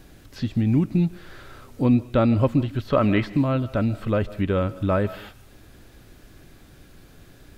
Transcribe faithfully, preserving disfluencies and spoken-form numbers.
zig Minuten und dann hoffentlich bis zu einem nächsten Mal, dann vielleicht wieder live